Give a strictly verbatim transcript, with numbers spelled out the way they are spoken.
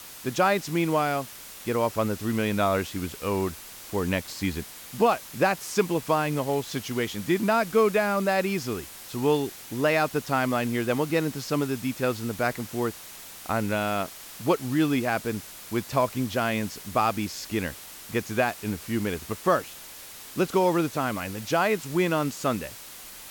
The Giants, meanwhile, get off on the three million dollars he was owed for next season. But that's simplifying the whole situation. Did not go down that easily. So we'll lay out the timeline here. Then we'll get into some of the details in the back and forth on uh, what really happened with Talking Giants' Bobby Skinner. Get to that in a few minutes. But first, let's go over the timeline. The Giants win on Sunday.